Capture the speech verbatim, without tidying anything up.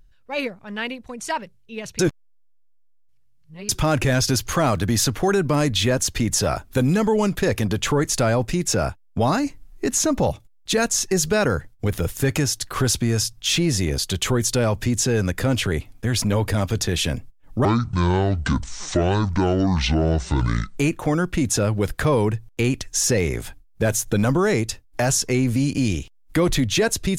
Right here on ninety-eight point seven E S P N. This podcast is proud to be supported by Jets Pizza, the number one pick in Detroit-style pizza. Why? It's simple. Jets is better. With the thickest, crispiest, cheesiest Detroit-style pizza in the country, there's no competition. Right now, get five dollars off any eight-corner pizza with code eight save. That's the number eight, S A V E. Go to jets pizza